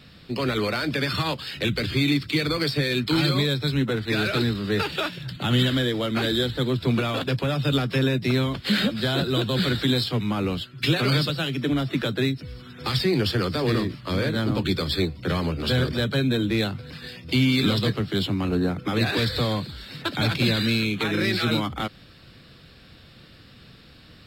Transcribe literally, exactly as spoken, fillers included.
Con Alborán, te he dejado el perfil izquierdo, que es el tuyo. Ah, mira, este es mi perfil, claro. Este es mi perfil. A mí ya me da igual, mira, yo estoy acostumbrado. Después de hacer la tele, tío, ya los dos perfiles son malos. Claro. Lo que pasa es que aquí tengo una cicatriz. Ah, sí, no se nota, bueno, sí, a ver, no. un poquito, sí, pero vamos, no de, se nota. Depende del día. Y los, los dos que... perfiles son malos ya. Me habéis puesto aquí a mí, queridísimo...